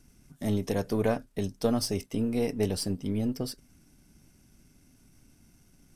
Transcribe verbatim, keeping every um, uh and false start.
En literatura, el tono se distingue de los sentimientos